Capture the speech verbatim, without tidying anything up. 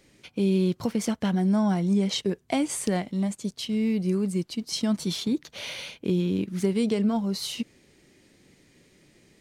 et professeur permanent à l'I H E S, l'Institut des hautes études scientifiques. Et vous avez également reçu